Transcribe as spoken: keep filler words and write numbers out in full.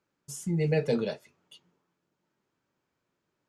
cinématographique.